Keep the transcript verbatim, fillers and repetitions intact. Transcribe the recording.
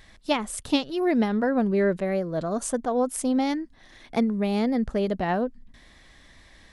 "Yes, can't you remember when we were very little," said the old seaman, "and ran and played about?"